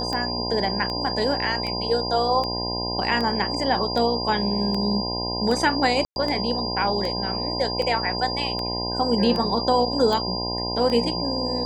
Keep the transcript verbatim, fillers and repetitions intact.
sang từ Đà Nẵng mà tới Hội An thì đi ô tô, Hội An Đà Nẵng sẽ là ô tô, còn muốn sang Huế thì có thể đi bằng tàu để ngắm được cái đèo Hải Vân ấy, không thì đi bằng ô tô cũng được. Tôi thì thích